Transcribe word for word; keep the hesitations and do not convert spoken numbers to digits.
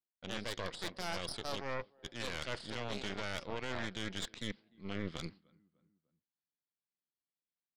and yeah, then start something else. If you, yeah, you don't want to do that. Whatever you do, just keep moving.